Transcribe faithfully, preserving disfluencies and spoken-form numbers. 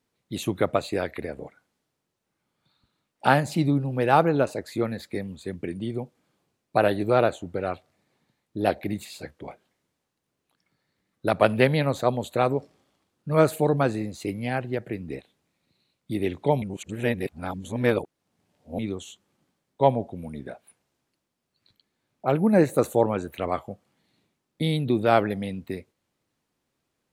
y su capacidad creadora. Han sido innumerables las acciones que hemos emprendido para ayudar a superar la crisis actual. La pandemia nos ha mostrado nuevas formas de enseñar y aprender, y del cómo nos relacionamos unidos como comunidad. Algunas de estas formas de trabajo indudablemente